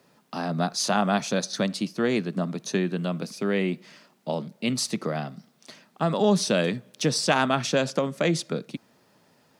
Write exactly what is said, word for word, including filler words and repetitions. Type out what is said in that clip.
I am at Sam Ash S twenty-three, the number two, the number three on Instagram. I'm also just Sam Ashurst on Facebook.